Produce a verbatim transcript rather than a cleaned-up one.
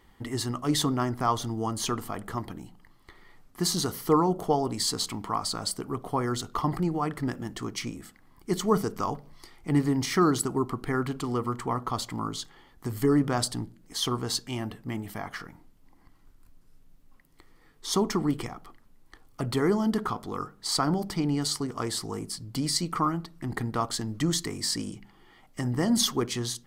is an I S O nine thousand one certified company. This is a thorough quality system process that requires a company-wide commitment to achieve. It's worth it though, and it ensures that we're prepared to deliver to our customers the very best in service and manufacturing. So to recap, a Dairyland decoupler simultaneously isolates D C current and conducts induced A C, and then switches